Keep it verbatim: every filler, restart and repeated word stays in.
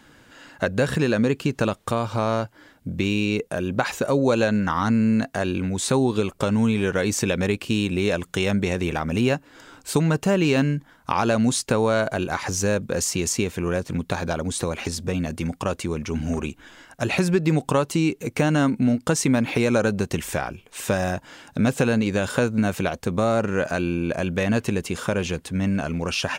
الداخل الأمريكي تلقاها بالبحث أولا عن المسوغ القانوني للرئيس الأمريكي للقيام بهذه العملية، ثم تاليا على مستوى الأحزاب السياسية في الولايات المتحدة، على مستوى الحزبين الديمقراطي والجمهوري. الحزب الديمقراطي كان منقسما حيال ردة الفعل، فمثلا إذا أخذنا في الاعتبار البيانات التي خرجت من المرشحين